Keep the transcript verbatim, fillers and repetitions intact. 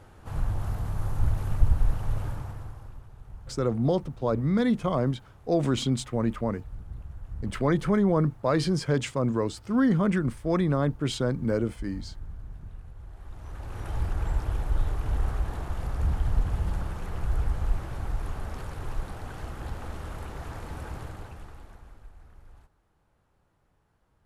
that have multiplied many times over since twenty twenty. In twenty twenty-one, Bison's hedge fund rose three hundred forty-nine percent net of fees.